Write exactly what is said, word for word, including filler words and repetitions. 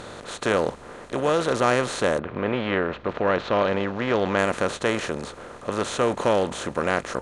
Still, it was, as I have said, many years before I saw any real manifestations of the so-called supernatural.